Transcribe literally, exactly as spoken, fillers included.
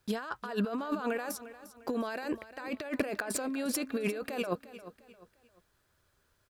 ह्या आल्बमा वांगडाच कुमारान title ट्रॅकाचो music video केलो.